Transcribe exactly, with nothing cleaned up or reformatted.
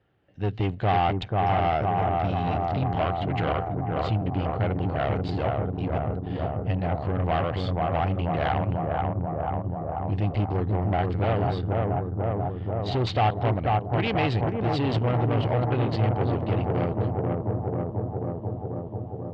that they've got, they've got uh, the theme parks, which are seem to be incredibly crowded still, even, and now coronavirus winding down. We think people are going back to those. Still stock plummeting. Pretty amazing. This is one of the most ultimate examples of getting woke.